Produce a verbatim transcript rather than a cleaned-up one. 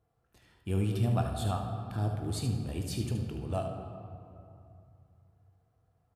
有一天晚上，他不幸煤气中毒了。